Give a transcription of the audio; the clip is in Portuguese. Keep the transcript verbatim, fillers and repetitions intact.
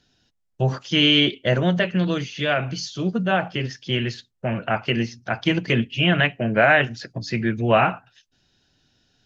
porque era uma tecnologia absurda aqueles que eles, com- aqueles, aquilo que ele tinha, né, com gás, você conseguir voar,